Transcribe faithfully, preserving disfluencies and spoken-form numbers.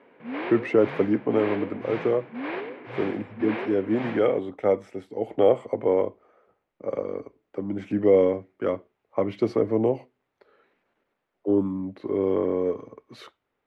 Hübschheit verliert man einfach mit dem Alter, seine Intelligenz eher weniger. Also klar, das lässt auch nach, aber äh, dann bin ich lieber, ja, habe ich das einfach noch. Und äh, es